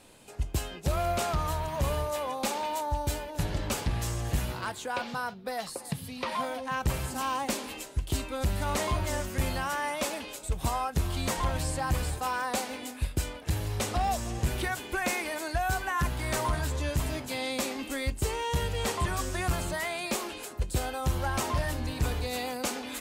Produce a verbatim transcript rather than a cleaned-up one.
I tried my best to feed her appetite, keep her coming every night, so hard to keep her satisfied. Oh, kept playing love like it was just a game, pretending to feel the same, but turn around and leave again.